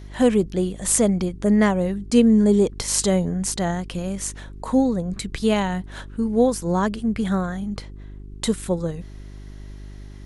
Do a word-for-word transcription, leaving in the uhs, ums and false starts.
hurriedly ascended the narrow, dimly lit stone staircase, calling to Pierre, who was lagging behind, to follow.